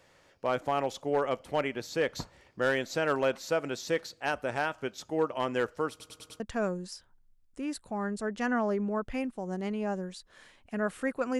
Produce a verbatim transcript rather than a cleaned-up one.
by a final score of twenty to six. Marion Center led seven to six at the half, but scored on their first. The toes. These corns are generally more painful than any others and are frequently